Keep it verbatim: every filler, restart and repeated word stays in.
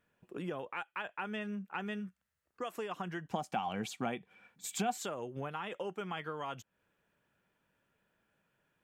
you know, I, I, I'm in, I'm in roughly a hundred plus dollars, right? Just so when I open my garage